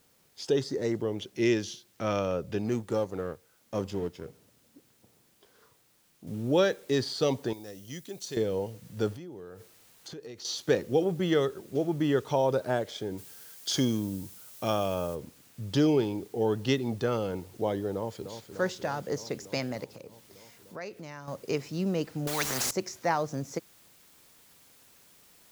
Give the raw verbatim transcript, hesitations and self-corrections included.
Stacey Abrams is uh, the new governor of Georgia. What is something that you can tell the viewer to expect? What would be your what would be your call to action to uh, doing or getting done while you're in office? First job is to expand Medicaid. Right now, if you make more than six thousand